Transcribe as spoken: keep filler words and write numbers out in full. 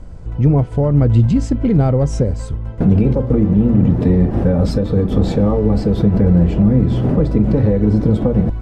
de uma forma de disciplinar o acesso. Ninguém está proibindo de ter é, acesso à rede social ou acesso à internet, não é isso. Mas tem que ter regras e transparência.